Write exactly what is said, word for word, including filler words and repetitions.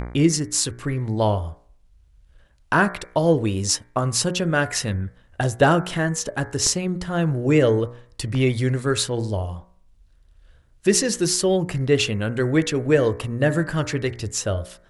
is its supreme law. Act always on such a maxim as thou canst at the same time will to be a universal law. This is the sole condition under which a will can never contradict itself,